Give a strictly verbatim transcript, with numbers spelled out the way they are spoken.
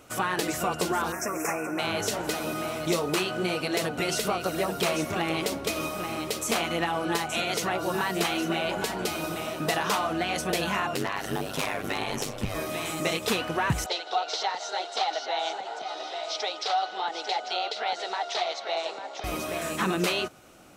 Finally be fuck around with your lame ass. You a weak nigga, let a bitch fuck up your game plan. Tatted on her ass right with my name at. Better haul ass when they hopping out of them caravans. Better kick rocks, take buckshots like Taliban. Straight drug money, got dead press in my trash bag. I'm a maid.